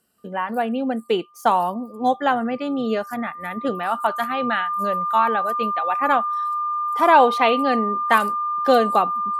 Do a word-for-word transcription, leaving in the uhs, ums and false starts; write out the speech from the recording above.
ถึงร้านไวนิลมันปิดสองงบเรามันไม่ได้มีเยอะขนาดนั้นถึงแม้ว่าเขาจะให้มาเงินก้อนเราก็จริงแต่ว่าถ้าเราถ้าเราใช้เงินตามเกินกว่า